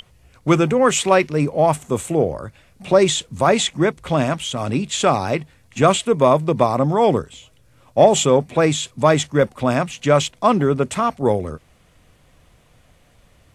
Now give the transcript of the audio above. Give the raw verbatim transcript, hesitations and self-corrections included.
With the door slightly off the floor, place vice grip clamps on each side just above the bottom rollers. Also, place vice grip clamps just under the top roller.